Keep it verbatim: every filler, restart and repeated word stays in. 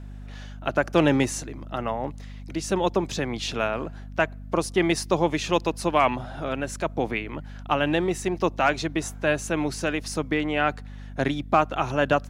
A tak to nemyslím, ano. Když jsem o tom přemýšlel, tak prostě mi z toho vyšlo to, co vám dneska povím, ale nemyslím to tak, že byste se museli v sobě nějak rýpat a hledat